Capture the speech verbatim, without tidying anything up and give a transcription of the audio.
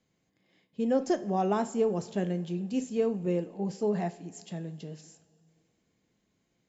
He noted while last year was challenging, this year will also have its challenges